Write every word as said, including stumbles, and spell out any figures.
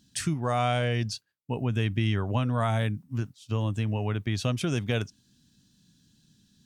two rides, what would they be? Or one ride, still anything, what would it be? So I'm sure they've got it